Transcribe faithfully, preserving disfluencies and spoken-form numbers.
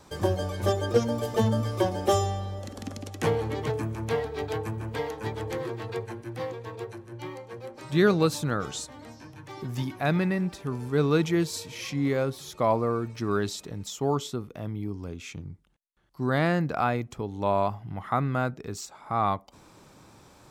Dear listeners, the eminent religious Shia scholar, jurist, and source of emulation, Grand Ayatollah Muhammad Ishaq